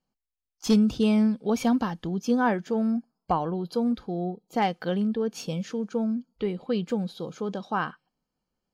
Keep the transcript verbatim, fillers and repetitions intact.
今天我想把读经二中保禄宗徒在格林多前书中对会众所说的话